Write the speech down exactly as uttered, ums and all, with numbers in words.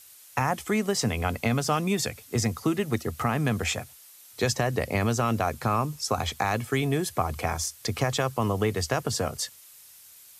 Ad-free listening on Amazon Music is included with your Prime membership. Just head to amazon.com slash ad-free news podcasts to catch up on the latest episodes.